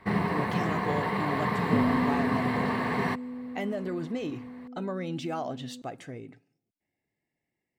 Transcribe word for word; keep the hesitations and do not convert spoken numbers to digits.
mechanical and electrical and environmental. And then there was me, a marine geologist by trade.